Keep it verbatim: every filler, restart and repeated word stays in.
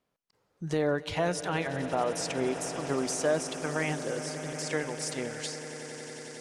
There are cast-iron balusters on the recessed verandas and external stairs.